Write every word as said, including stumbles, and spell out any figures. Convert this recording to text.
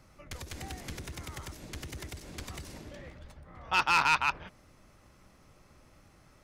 Ha ha ha!